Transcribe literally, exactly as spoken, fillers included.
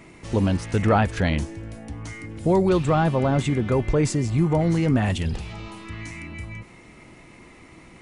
Complements the drivetrain. Four-wheel drive allows you to go places you've only imagined.